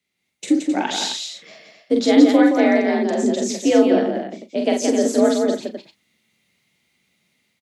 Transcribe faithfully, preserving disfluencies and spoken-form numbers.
toothbrush. The Gen four Theragun doesn't just feel good, it gets to the source with the